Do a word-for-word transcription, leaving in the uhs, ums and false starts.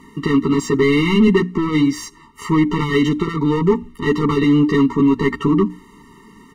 um tempo na C B N, depois fui para a Editora Globo, aí trabalhei um tempo no Tech Tudo.